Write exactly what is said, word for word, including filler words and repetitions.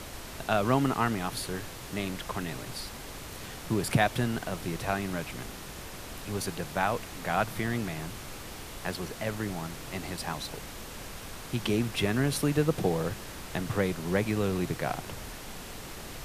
a Roman army officer named Cornelius, who was captain of the Italian regiment. He was a devout, God-fearing man, as was everyone in his household. He gave generously to the poor and prayed regularly to God.